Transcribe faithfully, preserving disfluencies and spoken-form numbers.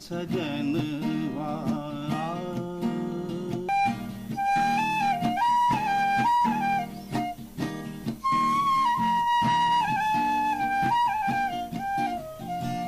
सजनवा